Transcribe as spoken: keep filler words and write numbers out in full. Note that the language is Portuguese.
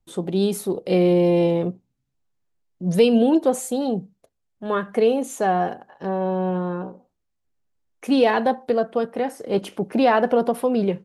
sobre isso, é, vem muito assim uma crença ah, criada pela tua criação, é tipo criada pela tua família.